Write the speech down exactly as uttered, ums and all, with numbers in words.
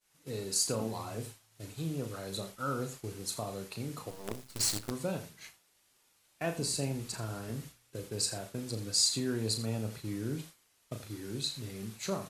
is still alive, and he arrives on Earth with his father, King Coral, to seek revenge. At the same time that this happens, a mysterious man appears, appears named Trump.